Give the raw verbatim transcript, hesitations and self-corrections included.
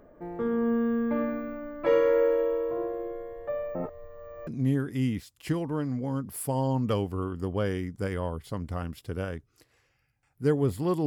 Near East, children weren't fawned over the way they are sometimes today. There was little